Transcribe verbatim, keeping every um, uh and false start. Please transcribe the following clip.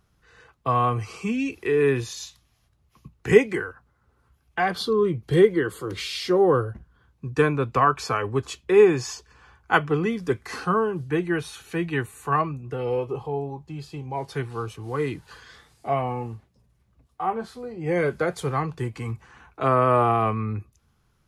Um, he is bigger, absolutely bigger for sure than the Darkseid, which is, I believe, the current biggest figure from the, the whole D C multiverse wave. Um, honestly, yeah, that's what I'm thinking. Um,